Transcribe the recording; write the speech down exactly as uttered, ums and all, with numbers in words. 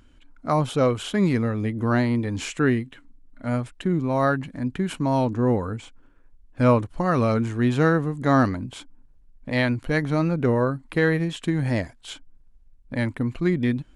also singularly grained and streaked, of two large and two small drawers, held Parload's reserve of garments, and pegs on the door carried his two hats, and completed